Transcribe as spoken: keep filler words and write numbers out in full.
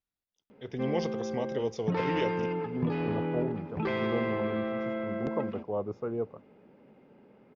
Это не может рассматриваться в отрыве от необходимости наполнить определенным аналитическим духом доклады Совета.